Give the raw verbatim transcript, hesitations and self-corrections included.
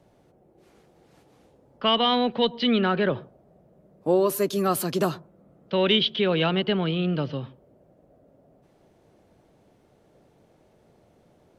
カバンをこっちに投げろ。宝石が先だ。取引をやめてもいいんだぞ。